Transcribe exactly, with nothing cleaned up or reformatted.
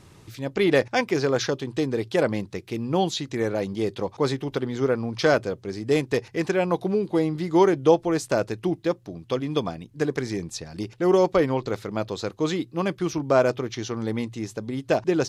fine aprile, anche se ha lasciato intendere chiaramente che non si tirerà indietro. Quasi tutte le misure annunciate dal Presidente entreranno comunque in vigore dopo l'estate, tutte appunto all'indomani delle presidenziali. L'Europa, inoltre ha affermato Sarkozy, non è più sul baratro e ci sono elementi di stabilità della